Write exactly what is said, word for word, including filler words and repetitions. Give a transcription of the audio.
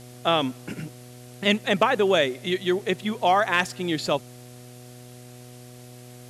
Um, and, and by the way, you, you're, if you are asking yourself,